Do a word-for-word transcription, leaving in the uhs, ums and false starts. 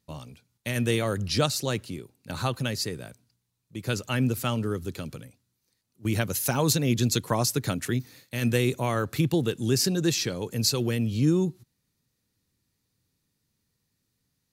Bond. And they are just like you. Now, how can I say that? Because I'm the founder of the company. We have a thousand agents across the country, and they are people that listen to this show. And so when you